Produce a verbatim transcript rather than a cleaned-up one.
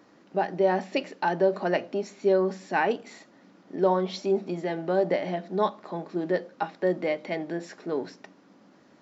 but there are six other collective sale sites launched since December that have not concluded after their tenders closed